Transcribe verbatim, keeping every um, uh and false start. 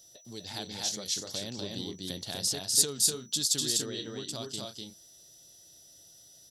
with having a structured plan would be fantastic. So, so just to reiterate, we're talking